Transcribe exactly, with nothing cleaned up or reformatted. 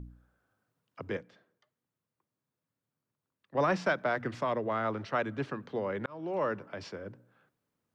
a bit. Well, I sat back and thought a while and tried a different ploy. Now, Lord, I said,